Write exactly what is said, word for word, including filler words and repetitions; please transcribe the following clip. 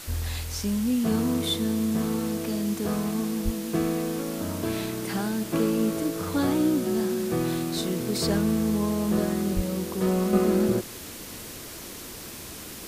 心里有什么感动？他给的快乐，是否像我们有过？